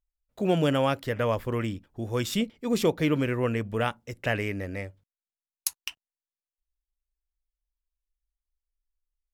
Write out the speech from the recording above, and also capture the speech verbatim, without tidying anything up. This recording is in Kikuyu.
Kuma mwena wa kianda wa bururi, huho ici igucoka irumirirwo ni mbura itari nene.